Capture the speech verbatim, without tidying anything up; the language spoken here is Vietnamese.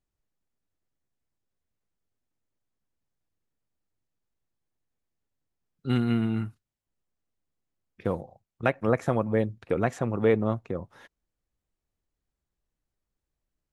Ừ, ừ, ừ. Kiểu lách lách sang một bên, kiểu lách sang một bên đúng không, kiểu